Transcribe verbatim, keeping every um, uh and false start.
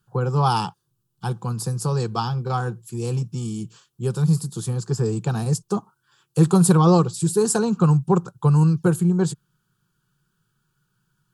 acuerdo a, al consenso de Vanguard, Fidelity y, y otras instituciones que se dedican a esto, el conservador, si ustedes salen con un, porta, con un perfil inversionista